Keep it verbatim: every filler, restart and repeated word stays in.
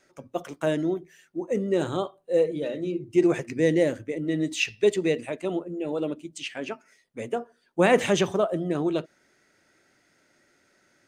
تطبق القانون، وانها آه، يعني دير واحد البلاغ باننا تشبتوا بهذا الحكم وانه لا ما كاين حتى شي حاجه بعدا. وهذه حاجه اخرى انه لا